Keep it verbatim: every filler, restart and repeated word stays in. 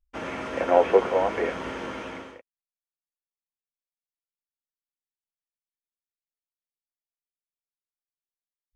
and also Columbia.